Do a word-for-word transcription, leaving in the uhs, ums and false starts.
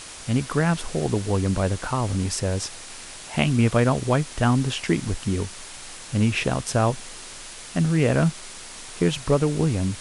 and he grabs hold of William by the collar and he says, "Hang me if I don't wipe down the street with you." And he shouts out, "Henrietta, here's Brother William.